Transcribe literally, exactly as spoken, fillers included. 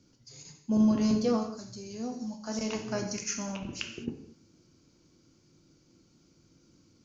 mu Murenge wa Kageyo mu Karere ka Gicumbi